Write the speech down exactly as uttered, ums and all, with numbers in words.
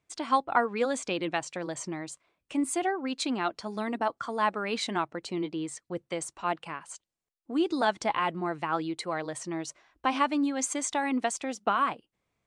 To help our real estate investor listeners, consider reaching out to learn about collaboration opportunities with this podcast. We'd love to add more value to our listeners by having you assist our investors buy.